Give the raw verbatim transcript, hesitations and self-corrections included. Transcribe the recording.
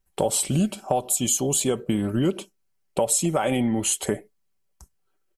Das Lied hat sie so sehr berührt, dass sie weinen musste.